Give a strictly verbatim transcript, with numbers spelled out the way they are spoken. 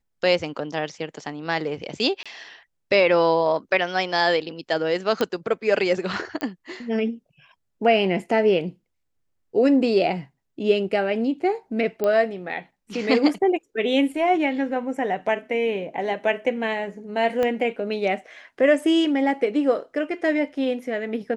puedes encontrar ciertos animales y así, pero, pero no hay nada delimitado, es bajo tu propio riesgo. Ay, bueno, está bien. Un día y en cabañita me puedo animar. Si me gusta la experiencia, ya nos vamos a la parte, a la parte más, más ruda, entre comillas. Pero sí, me late. Digo, creo que todavía aquí en Ciudad de México